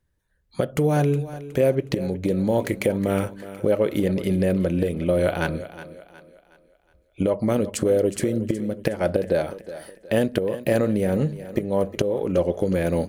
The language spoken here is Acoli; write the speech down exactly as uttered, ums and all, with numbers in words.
ma twal pe abi timo gin mo keken ma weko in inen maleng loyo an. Lok man ocwero cwiny bim matek adada, ento en oniang pi ngotto oloko kume eno.